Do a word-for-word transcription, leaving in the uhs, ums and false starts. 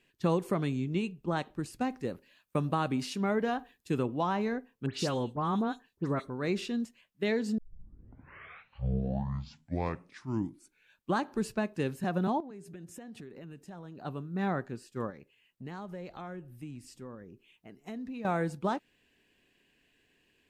told from a unique Black perspective, from Bobby Shmurda to The Wire, Michelle Obama to reparations. There's always Black truth. Black perspectives haven't always been centered in the telling of America's story. Now they are the story. And N P R's Black